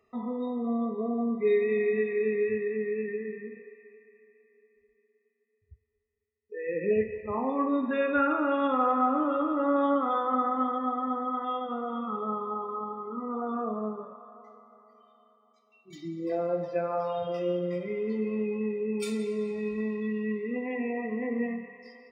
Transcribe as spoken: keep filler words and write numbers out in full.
ਕੌਣ ਦੇਣਾ ਦਿਆ ਜਾਏ